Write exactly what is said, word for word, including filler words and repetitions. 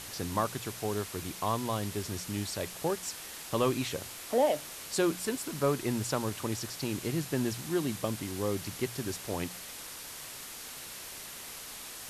and markets reporter for the online business news site Quartz. Hello, Isha. Hello. So since the vote in the summer of twenty sixteen, it has been this really bumpy road to get to this point.